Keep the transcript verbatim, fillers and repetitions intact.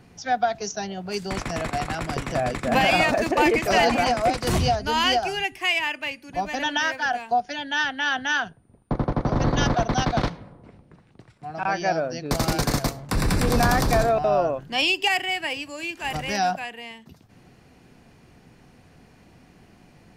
मैं पाकिस्तानी हूँ भाई, दोस्त मेरा बहना मलता भाई। अब तो पाकिस्तानी है, ओए जल्दी आ जल्दी आ। क्यों रखा है यार भाई तूने? कॉफी ना ना कर, कॉफी ना ना ना ना कॉफी ना कर ना कर ना करो देखो ना करो। नहीं कर रहे भाई, वो ही कर रहे हैं जो कर रहे हैं।